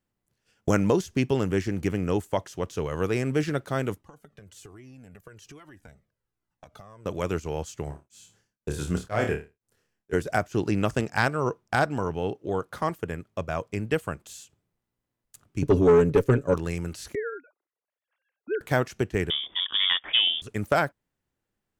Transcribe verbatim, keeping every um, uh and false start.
When most people envision giving no fucks whatsoever, they envision a kind of perfect and serene indifference to everything, a calm that weathers all storms. This is misguided. There's absolutely nothing admir- admirable or confident about indifference. People who are indifferent are lame and scared. They're couch potatoes. In fact,